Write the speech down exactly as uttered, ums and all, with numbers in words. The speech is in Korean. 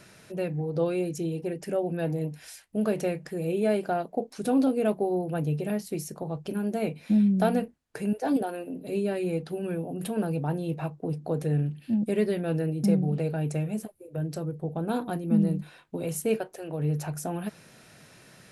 근데 뭐 너의 이제 얘기를 들어보면은 뭔가 이제 그 에이아이가 꼭 부정적이라고만 얘기를 할 수 있을 것 같긴 한데 음, 나는 굉장히 나는 에이아이의 도움을 엄청나게 많이 받고 있거든. 음, 예를 들면은 이제 뭐 음, 내가 이제 회사에 면접을 보거나 아니면은 음, 뭐 에세이 같은 걸 이제 작성을